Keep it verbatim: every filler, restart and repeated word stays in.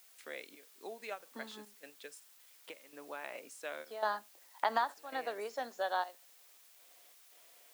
free. You, all the other pressures mm-hmm. can just get in the way. So yeah, and that's one of the reasons that I